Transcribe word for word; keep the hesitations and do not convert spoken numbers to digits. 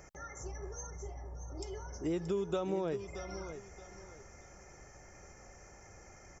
Иду домой. Иду домой.